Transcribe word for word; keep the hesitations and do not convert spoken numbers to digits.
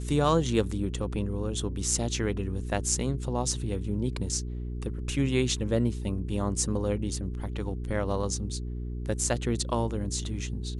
theology of the utopian rulers will be saturated with that same philosophy of uniqueness, the repudiation of anything beyond similarities and practical parallelisms, that saturates all their institutions.